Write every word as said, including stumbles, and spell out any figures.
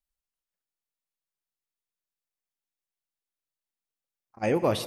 Ah, eu gosto.